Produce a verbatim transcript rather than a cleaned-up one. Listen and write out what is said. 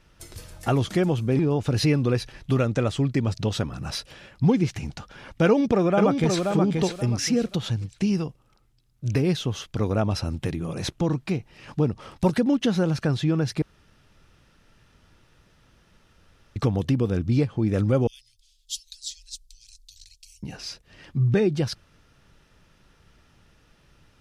a los que hemos venido ofreciéndoles durante las últimas dos semanas. Muy distinto, pero un programa, pero un que, programa es fruto, que es en cierto sentido, de esos programas anteriores. ¿Por qué? Bueno, porque muchas de las canciones que, con motivo del viejo y del nuevo año, son canciones puertorriqueñas, bellas